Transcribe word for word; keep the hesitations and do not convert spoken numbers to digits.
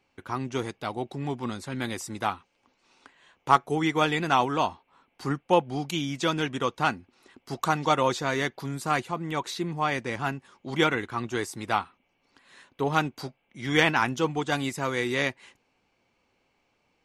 강조했다고 국무부는 설명했습니다. 박 고위 관리는 아울러 불법 무기 이전을 비롯한 북한과 러시아의 군사협력 심화에 대한 우려를 강조했습니다. 또한 북 유엔 안전보장이사회의